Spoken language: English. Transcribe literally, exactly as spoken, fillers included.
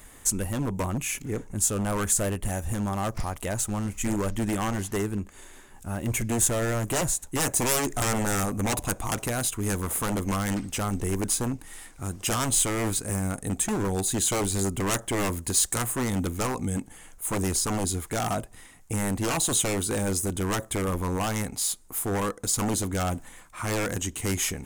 listened to him a bunch. Yep. And so now we're excited to have him on our podcast. Why don't you uh, do the honors, Dave, and uh, introduce our uh, guest? Yeah, today on uh, the Multiply podcast, we have a friend of mine, John Davidson. Uh, John serves uh, in two roles. He serves as a director of discovery and development for the Assemblies of God, and he also serves as the director of Alliance for Assemblies of God Higher Education.